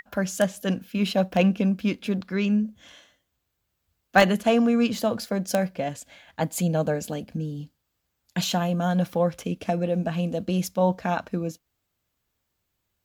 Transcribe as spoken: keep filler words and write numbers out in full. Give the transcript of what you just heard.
persistent fuchsia pink and putrid green. By the time we reached Oxford Circus, I'd seen others like me. A shy man of forty cowering behind a baseball cap who was